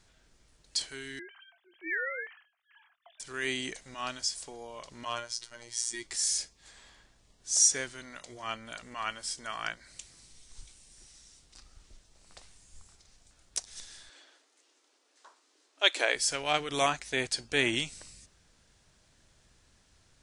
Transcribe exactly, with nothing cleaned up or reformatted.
two, three, minus four, minus twenty-six, seven, one, minus nine. Okay, so I would like there to be